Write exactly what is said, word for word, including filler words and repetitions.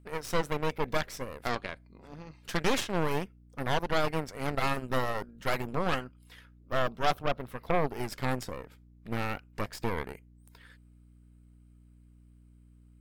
it says they make a dex save. Okay. Mm-hmm. Traditionally, on all the dragons and on the Dragonborn, uh, breath weapon for cold is con save, not dexterity.